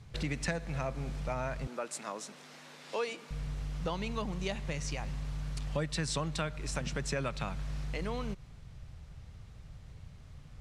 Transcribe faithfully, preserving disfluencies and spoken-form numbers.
Aktivitäten haben da in Walzenhausen. Hoy, domingo es un día especial. Heute Sonntag ist ein spezieller Tag. En un